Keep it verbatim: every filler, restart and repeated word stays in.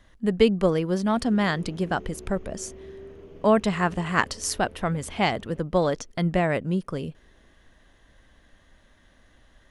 The big bully was not a man to give up his purpose, or to have the hat swept from his head with a bullet and bear it meekly.